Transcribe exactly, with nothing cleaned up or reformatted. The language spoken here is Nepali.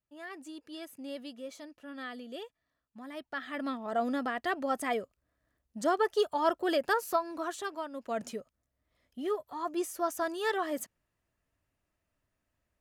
यहाँ जिपिएस नेभिगेसन प्रणालीले मलाई पाहाडमा हराउनबाट बचायो जबकि अर्कोले त सङ्घर्ष गर्नुपर्थ्यो। यो अविश्वसनीय रहेछ!